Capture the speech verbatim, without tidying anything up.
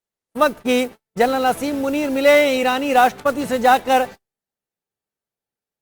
की जनरल असीम मुनीर मिले ईरानी राष्ट्रपति से जाकर